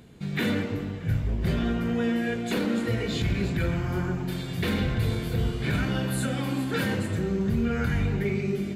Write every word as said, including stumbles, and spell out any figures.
Got some friends to remind me